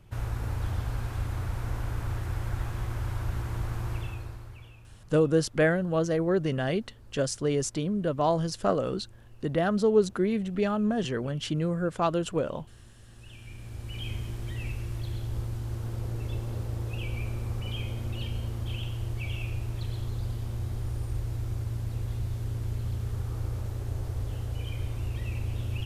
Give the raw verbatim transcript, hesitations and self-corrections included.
Though this baron was a worthy knight, justly esteemed of all his fellows, the damsel was grieved beyond measure when she knew her father's will.